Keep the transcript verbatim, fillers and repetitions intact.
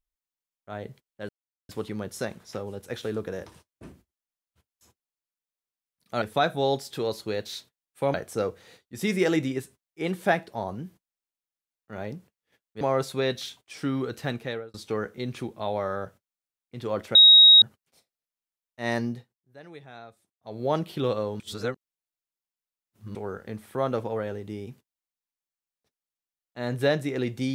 right? That's what you might think. So let's actually look at it. All right, five volts to our switch. Four, right, so you see the L E D is in fact on, right? We have our switch through a ten K resistor into our into our transistor, and then we have a one kilo ohm resistor in front of our L E D, and then the L E D